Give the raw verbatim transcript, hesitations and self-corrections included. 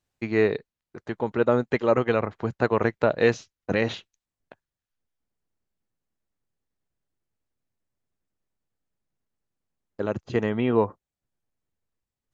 Así que estoy completamente claro que la respuesta correcta es tres. El archienemigo.